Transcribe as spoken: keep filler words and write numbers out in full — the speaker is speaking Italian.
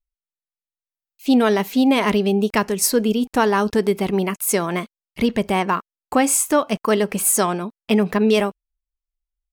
Fino alla fine ha rivendicato il suo diritto all'autodeterminazione. Ripeteva: questo è quello che sono e non cambierò.